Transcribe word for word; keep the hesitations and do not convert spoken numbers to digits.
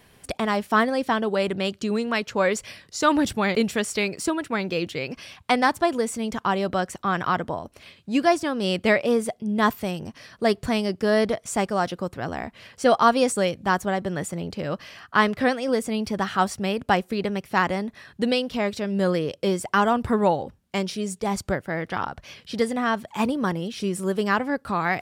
And I finally found a way to make doing my chores so much more interesting, so much more engaging. And that's by listening to audiobooks on Audible. You guys know me, there is nothing like playing a good psychological thriller. So obviously, that's what I've been listening to. I'm currently listening to The Housemaid by Freida McFadden. The main character, Millie, is out on parole, and she's desperate for her job. She doesn't have any money. She's living out of her car,